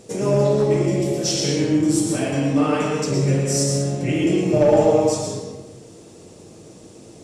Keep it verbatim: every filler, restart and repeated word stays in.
No need to spend my tickets being bought.